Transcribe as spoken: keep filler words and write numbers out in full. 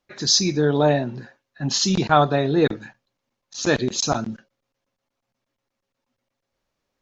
to see their land, and see how they live, said his son.